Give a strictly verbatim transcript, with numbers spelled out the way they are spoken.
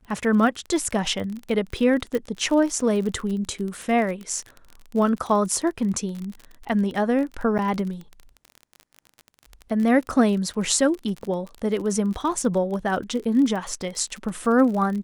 After much discussion, it appeared that the choice lay between two fairies, one called Serpentine and the other Parademy. And their claims were so equal that it was impossible without injustice to prefer one